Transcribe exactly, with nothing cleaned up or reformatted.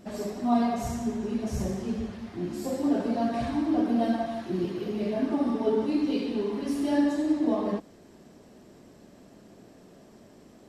Supaya sendiri sendiri, semua bilang kamu bilang ini ini kan membuat kita itu Kristen semua.